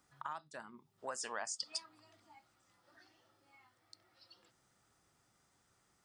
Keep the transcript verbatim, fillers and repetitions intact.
Abdam was arrested.